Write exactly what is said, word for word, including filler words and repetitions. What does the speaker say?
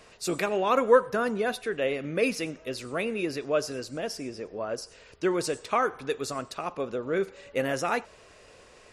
So got a lot of work done yesterday. Amazing, as rainy as it was and as messy as it was. There was a tarp that was on top of the roof, and as I